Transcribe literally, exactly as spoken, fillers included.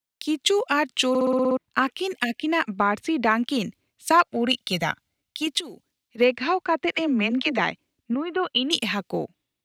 ᱠᱤᱪᱩ ᱟᱨ ᱪᱳᱨ ᱟᱹᱠᱤᱱ ᱟᱹᱠᱤᱱᱟᱜ ᱵᱟᱹᱲᱥᱤ ᱰᱟᱝ ᱠᱤᱱ ᱥᱟᱵ ᱩᱨᱤᱡ ᱠᱮᱫᱟ ᱾ ᱠᱤᱪᱩ ᱨᱮᱜᱷᱟᱣ ᱠᱟᱛᱮᱫ ᱮ ᱢᱮᱱ ᱠᱮᱫᱟᱭ, ᱱᱩᱭ ᱫᱚ ᱤᱧᱤᱡ ᱦᱟᱠᱳ ᱾